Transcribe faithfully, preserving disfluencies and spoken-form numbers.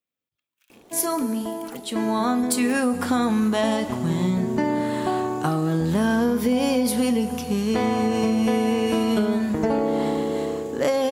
Told me that you want to come back when our love is really king.